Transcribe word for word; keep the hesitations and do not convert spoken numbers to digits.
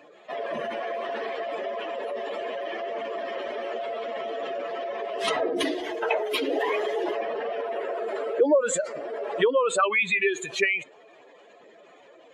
You'll notice, you'll notice how easy it is to change